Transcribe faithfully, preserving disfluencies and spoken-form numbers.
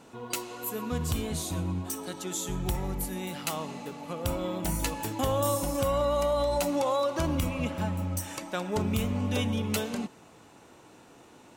怎么接受？他就是我最好的朋友。哦，我的女孩，当我面对你们。